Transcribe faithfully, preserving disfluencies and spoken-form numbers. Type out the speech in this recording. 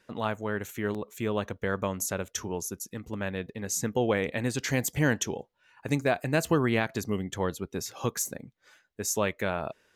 Liveware to feel, feel like a bare bones set of tools that's implemented in a simple way and is a transparent tool. I think that, and that's where React is moving towards with this hooks thing. This like, uh,